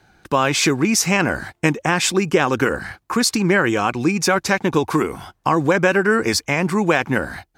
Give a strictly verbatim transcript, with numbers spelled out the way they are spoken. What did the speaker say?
By Charisse Hanner and Ashley Gallagher. Christy Marriott leads our technical crew. Our web editor is Andrew Wagner.